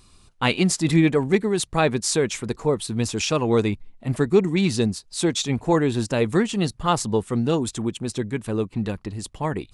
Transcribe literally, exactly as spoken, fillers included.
I instituted a rigorous private search for the corpse of Mister Shuttleworthy, and for good reasons searched in quarters as divergent as possible from those to which Mister Goodfellow conducted his party.